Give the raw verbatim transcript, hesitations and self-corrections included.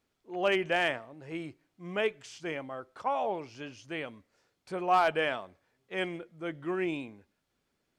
lay down. He makes them or causes them to lie down in the green